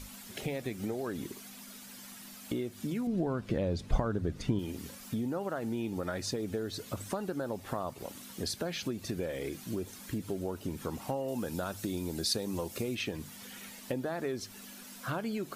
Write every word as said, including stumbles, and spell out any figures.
can't ignore you. If you work as part of a team, you know what I mean when I say there's a fundamental problem, especially today with people working from home and not being in the same location. And that is, how do you